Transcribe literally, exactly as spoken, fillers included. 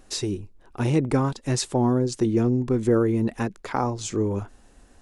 See, I had got as far as the young Bavarian at Karlsruhe.